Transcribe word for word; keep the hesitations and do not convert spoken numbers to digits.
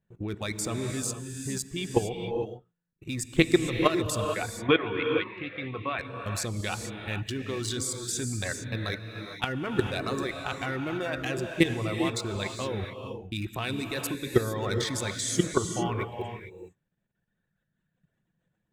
with like some of his his people. He's kicking the butt of some guy, literally, like kicking the butt of some guy, and Zuko's just sitting there, and like, I remembered that. I was like, I, I remember that as a kid when I watched it, like, oh, he finally gets with the girl, and she's like super fond of him.